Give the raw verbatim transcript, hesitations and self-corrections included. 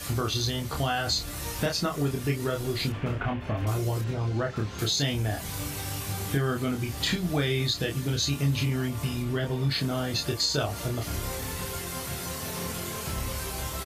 versus in class. That's not where the big revolution is going to come from. I want to be on record for saying that. There are going to be two ways that you're going to see engineering be revolutionized itself. And the